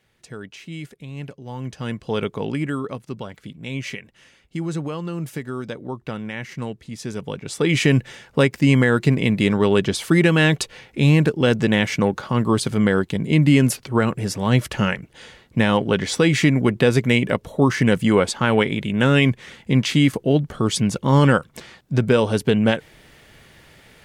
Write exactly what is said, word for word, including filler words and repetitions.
Military chief and longtime political leader of the Blackfeet Nation. He was a well-known figure that worked on national pieces of legislation like the American Indian Religious Freedom Act and led the National Congress of American Indians throughout his lifetime. Now, legislation would designate a portion of U S Highway eighty-nine in Chief Old Person's honor. The bill has been met